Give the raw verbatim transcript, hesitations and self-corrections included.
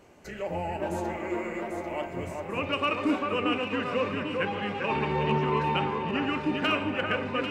Pronto a far tutto l'anno di un giorno, sempre intorno, in giusta, miglior tu cambia per